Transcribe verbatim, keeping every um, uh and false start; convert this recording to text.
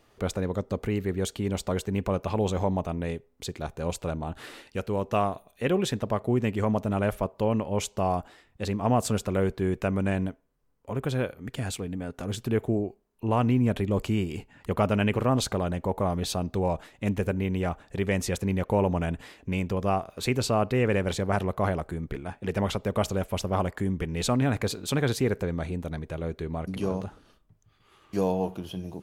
Päästään niin voi katsoa preview, jos kiinnostaa oikeasti niin paljon, että haluaa sen hommata, niin sitten lähtee ostelemaan. Ja tuota, edullisin tapa kuitenkin hommata nämä leffat on ostaa, esim. Amazonista löytyy tämmöinen, oliko se, mikähän se oli nimeltä, oliko se tuli joku La Ninja Trilogy, joka on tämmöinen niin kuin ranskalainen kokoelma, missä on tuo Enter Ninja, Revenge ja Ninja kolmonen, niin tuota, siitä saa D V D-versio vähällä kahdella kympillä, eli te maksatte jokaista leffasta vähälle kympin, niin se on ihan ehkä se, on ehkä se siirrettävimmän hintainen, mitä löytyy markkinoilta. Joo, Joo kyllä se niin kuin